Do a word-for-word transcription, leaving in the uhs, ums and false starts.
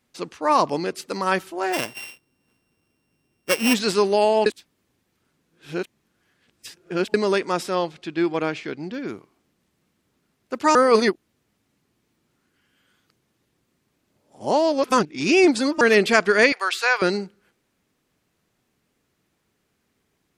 the problem. It's the my flesh that uses the law to stimulate myself to do what I shouldn't do. The problem earlier, all of the Eames in chapter eight, verse seven,